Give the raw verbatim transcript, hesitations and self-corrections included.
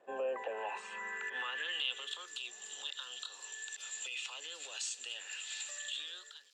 Berderas. Mother never forgave my uncle. My father was there. Jiro